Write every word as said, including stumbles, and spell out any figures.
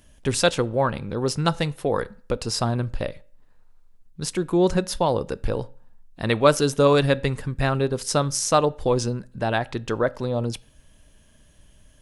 After such a warning, there was nothing for it but to sign and pay. Mister Gould had swallowed the pill, and it was as though it had been compounded of some subtle poison that acted directly on his